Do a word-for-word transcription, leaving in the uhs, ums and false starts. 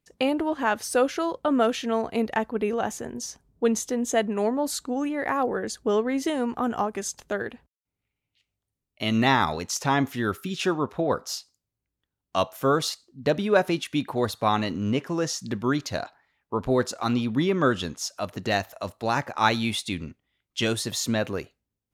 And we'll have social, emotional, and equity lessons. Winston said normal school year hours will resume on August third. And now it's time for your feature reports. Up first, W F H B correspondent Nicholas DeBrita reports on the reemergence of the death of Black I U student Joseph Smedley.